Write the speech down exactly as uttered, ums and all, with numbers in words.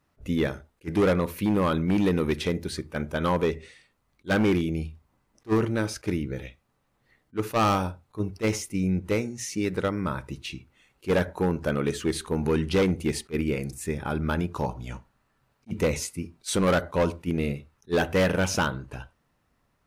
che durano fino al millenovecentosettantanove, Lamerini torna a scrivere. Lo fa con testi intensi e drammatici che raccontano le sue sconvolgenti esperienze al manicomio. I testi sono raccolti ne La Terra Santa,